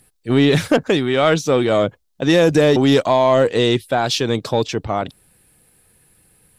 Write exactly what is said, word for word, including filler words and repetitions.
We we are still going. At the end of the day, we are a fashion and culture podcast.